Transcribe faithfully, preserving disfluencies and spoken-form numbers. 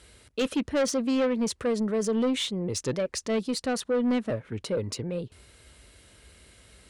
If you persevere in his present resolution, Mister Dexter, Eustace will never return to me.